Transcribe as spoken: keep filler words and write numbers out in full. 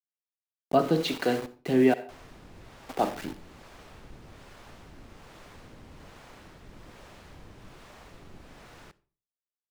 butter chicken teriyaki papri.